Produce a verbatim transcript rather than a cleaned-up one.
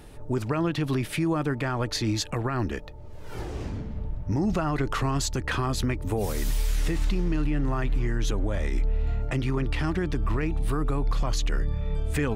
with relatively few other galaxies around it. Move out across the cosmic void, fifty million light years away, and you encounter the Great Virgo Cluster, filled